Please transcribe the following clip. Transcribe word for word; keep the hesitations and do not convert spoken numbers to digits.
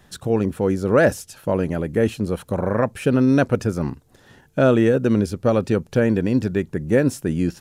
is calling for his arrest following allegations of corruption and nepotism. Earlier, the municipality obtained an interdict against the youth